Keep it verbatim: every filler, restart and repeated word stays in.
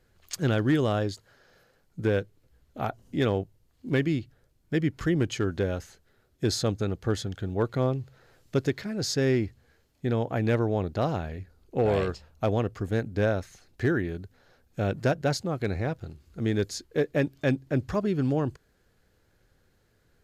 And I realized that, I, you know, maybe maybe premature death is something a person can work on, but to kind of say, you know, I never want to die, or right. I want to prevent death, period, uh, that that's not going to happen. I mean, it's and and and probably even more.